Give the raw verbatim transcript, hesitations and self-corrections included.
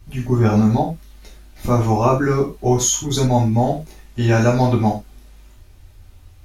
du Gouvernement ? Favorable au sous-amendement et à l'amendement.